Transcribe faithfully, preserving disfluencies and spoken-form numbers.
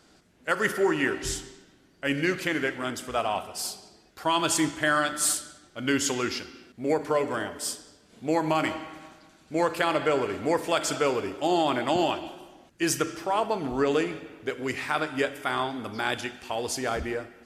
Every four years, a new candidate runs for that office, promising parents a new solution, more programs, more money, more accountability, more flexibility, on and on. Is the problem really that we haven't yet found the magic policy idea?